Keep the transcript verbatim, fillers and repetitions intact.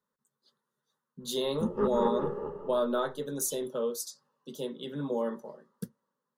Jiang Wan, while not given the same post, became even more important.